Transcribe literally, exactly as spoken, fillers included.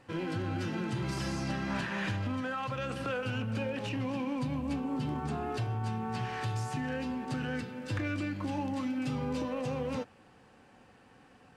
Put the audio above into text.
Me abres el pecho siempre que me culpas.